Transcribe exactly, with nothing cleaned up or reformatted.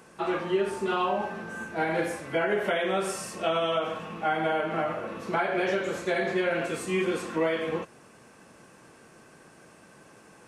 one hundred years now, and it's very famous, uh, and um, uh, it's my pleasure to stand here and to see this great wood.